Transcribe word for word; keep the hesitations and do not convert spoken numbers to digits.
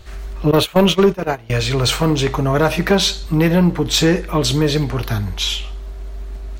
Les fonts literàries i les fonts iconogràfiques n'eren potser els més importants.